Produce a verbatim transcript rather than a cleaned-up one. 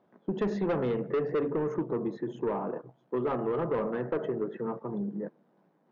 Successivamente si è riconosciuto bisessuale, sposando una donna e facendosi una famiglia.